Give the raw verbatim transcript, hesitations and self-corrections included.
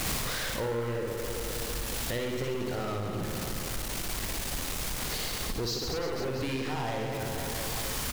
or anything, um, the support would be high.